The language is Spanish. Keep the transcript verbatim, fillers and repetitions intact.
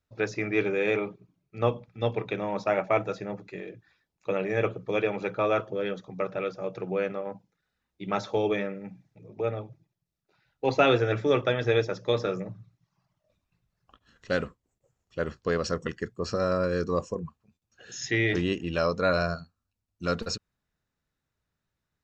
prescindir de él, no, no porque no nos haga falta, sino porque con el dinero que podríamos recaudar podríamos comprar tal vez a otro bueno y más joven. Bueno, vos sabes, en el fútbol también se ve esas cosas, ¿no? Claro, claro, puede pasar cualquier cosa de todas formas. Sí, Oye, y la otra, la otra